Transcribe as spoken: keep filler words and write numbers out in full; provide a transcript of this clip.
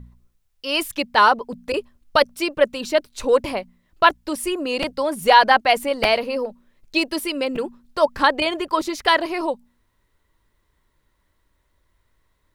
ਇਸ ਕਿਤਾਬ ਉੱਤੇ ਪੱਚੀ ਪ੍ਰਤੀਸ਼ਤ ਛੋਟ ਹੈ ਪਰ ਤੁਸੀਂ ਮੇਰੇ ਤੋਂ ਜ਼ਿਆਦਾ ਪੈਸੇ ਲੈ ਰਹੇ ਹੋ। ਕੀ ਤੁਸੀਂ ਮੈਨੂੰ ਧੋਖਾ ਦੇਣ ਦੀ ਕੋਸ਼ਿਸ਼ ਕਰ ਰਹੇ ਹੋ?